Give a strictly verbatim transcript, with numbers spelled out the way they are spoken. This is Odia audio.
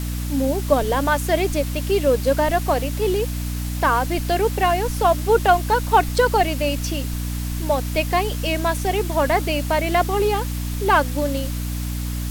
ମୁଁ ଗଲା ମାସରେ ଯେତିକି ରୋଜଗାର କରିଥିଲି ତା ଭିତରୁ ପ୍ରାୟ ସବୁ ଟଙ୍କା ଖର୍ଚ୍ଚ କରିଦେଇଛି। ମତେ କାଇଁ ଏ ମାସରେ ଭଡ଼ା ଦେଇପାରିଲା ଭଳିଆ ଲାଗୁନି।